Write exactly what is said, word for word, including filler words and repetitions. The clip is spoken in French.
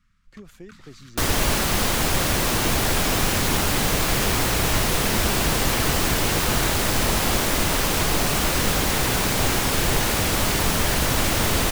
Que fait précisément ?